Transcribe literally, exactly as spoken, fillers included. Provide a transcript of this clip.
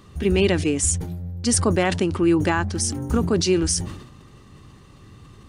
Primeira vez. Descoberta incluiu gatos, crocodilos,